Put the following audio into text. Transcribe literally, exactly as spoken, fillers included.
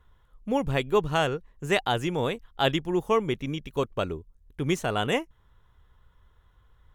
মোৰ ভাগ্য ভাল যে আজি মই "আদিপুৰুষ"ৰ মেটিনী টিকট পালোঁ। তুমি চালানে?